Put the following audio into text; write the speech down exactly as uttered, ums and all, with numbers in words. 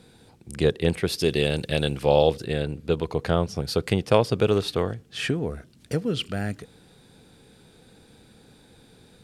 get interested in and involved in biblical counseling. So can you tell us a bit of the story? Sure. It was back